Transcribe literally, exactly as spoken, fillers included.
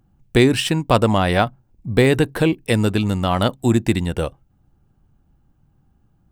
Persian പദമായ ബേദഖൽ എന്നതിൽ നിന്നാണ് ഉരുത്തിരിഞ്ഞത്.